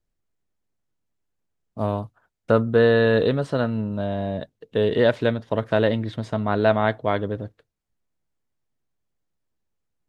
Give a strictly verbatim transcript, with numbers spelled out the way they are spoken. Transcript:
اه. طب آه، ايه مثلا آه، ايه افلام اتفرجت عليها انجليش مثلا معلقه معاك وعجبتك؟